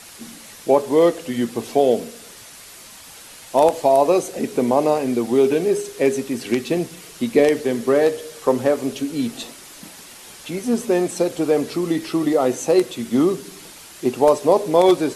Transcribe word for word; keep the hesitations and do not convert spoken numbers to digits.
What work do you perform? Our fathers ate the manna in the wilderness, as it is written, He gave them bread from heaven to eat. Jesus then said to them, Truly, truly, I say to you, it was not Moses